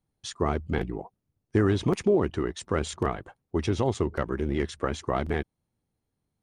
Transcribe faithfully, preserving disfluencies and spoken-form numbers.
Scribe Manual. There is much more to Express Scribe, which is also covered in the Express Scribe Manual.